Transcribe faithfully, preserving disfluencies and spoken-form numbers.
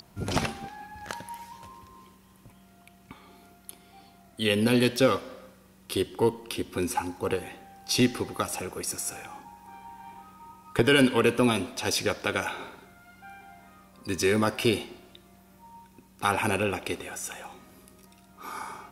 옛날 옛적 깊고 깊은 산골에 지 부부가 살고 있었어요. 그들은 오랫동안 자식이 없다가 늦지막히 딸 하나를 낳게 되었어요.